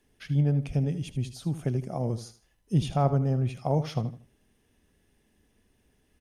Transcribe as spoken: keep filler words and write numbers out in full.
Schienen kenne ich mich zufällig aus. Ich habe nämlich auch schon